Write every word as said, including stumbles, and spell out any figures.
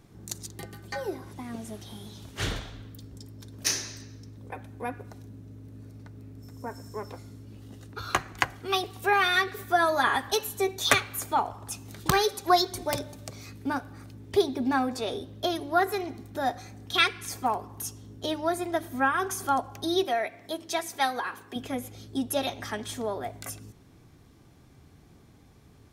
Phew, that was okay. Rubber, rubber. Rubber, rubber. My frog fell off. It's the cat's fault. Wait, wait, wait. Mo Pig emoji. It wasn't the cat's fault. It wasn't the frog's fault either. It just fell off because you didn't control it.